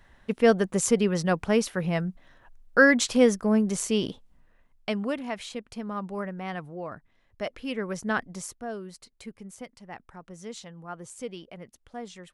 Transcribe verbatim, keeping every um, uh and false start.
He felt that the city was no place for him, urged his going to sea, and would have shipped him on board a man of war. But Peter was not disposed to consent to that proposition while the city and its pleasures